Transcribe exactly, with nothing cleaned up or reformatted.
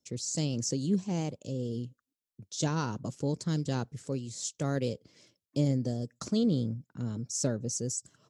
you're saying. So you had a job, a full-time job before you started in the cleaning um, services.